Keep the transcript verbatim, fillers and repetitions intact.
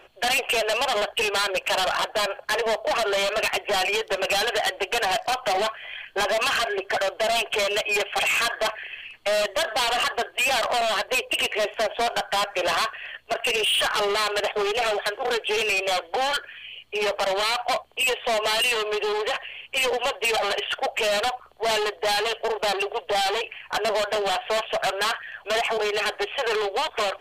dareenkeena mar la tilmaami kara haddaan anigoo ku hadlaya magaca jaaliyadda magaalada aan deganahay Ottawa lagama hadli karo dareenkeena iyo farxadda dad baa hadda diyaar oo haday ticket haystaan soo dhaqaaqi lahaa marka insha Allah madaxweynaha waxaan u rajaynaynaa guul iyo barwaaqo iyo Soomaaliya midowda iyo ummadii la isku keeno waa la daalay qurbaa lagu daalay anagoo dhan waa soo soconaa madaxweynaha hadda sida lagu